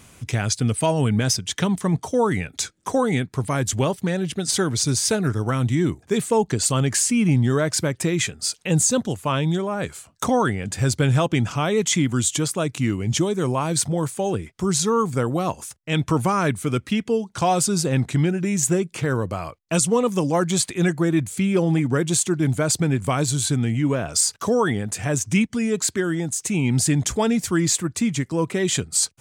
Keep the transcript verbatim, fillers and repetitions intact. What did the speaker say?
Cast and the following message come from Corient. Corient provides wealth management services centered around you. They focus on exceeding your expectations and simplifying your life. Corient has been helping high achievers just like you enjoy their lives more fully, preserve their wealth, and provide for the people, causes, and communities they care about. As one of the largest integrated fee-only registered investment advisors in the U S, Corient has deeply experienced teams in twenty-three strategic locations.